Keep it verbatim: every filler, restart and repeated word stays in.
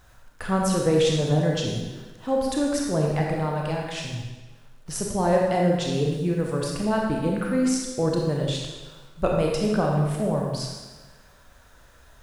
Conservation of energy helps to explain economic action. The supply of energy in the universe cannot be increased or diminished, but may take on new forms.